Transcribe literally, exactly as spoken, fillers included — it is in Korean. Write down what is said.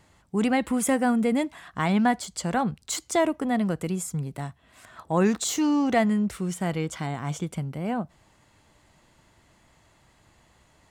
우리말 부사 가운데는 알맞추처럼 추자로 끝나는 것들이 있습니다. 얼추라는 부사를 잘 아실 텐데요.